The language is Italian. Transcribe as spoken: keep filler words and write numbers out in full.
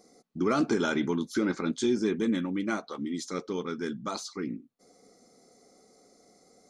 Durante la Rivoluzione francese venne nominato amministratore del Bas-Rhin.